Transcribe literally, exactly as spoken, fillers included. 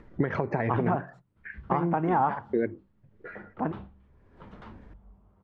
ไม่เข้าใจ อ๋อ เท่า ต นั้น อ๋อ ตอนนี้เหรอ ยากเกิน ตอน